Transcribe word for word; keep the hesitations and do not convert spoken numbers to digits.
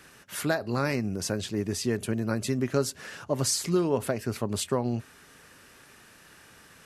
flat line, essentially, this year in twenty nineteen because of a slew of factors, from a strong